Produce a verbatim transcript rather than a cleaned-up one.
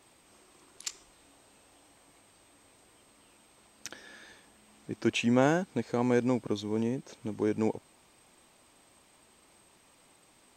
Vytočíme, necháme jednou prozvonit, nebo jednou